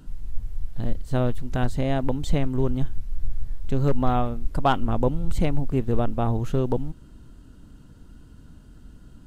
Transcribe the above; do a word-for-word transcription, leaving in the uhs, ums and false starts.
Đấy, sau đó chúng ta sẽ bấm xem luôn nhé. Trường hợp mà các bạn mà bấm xem không kịp thì bạn vào hồ sơ bấm